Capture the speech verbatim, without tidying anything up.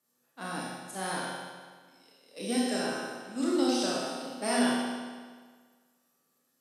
А за яг ер нь бол байгаа